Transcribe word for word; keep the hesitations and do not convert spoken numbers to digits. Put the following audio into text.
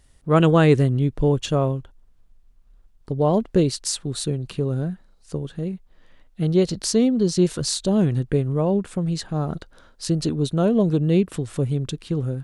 Run away then, you poor child. The wild beasts will soon kill her, thought he, and yet it seemed as if a stone had been rolled from his heart, since it was no longer needful for him to kill her.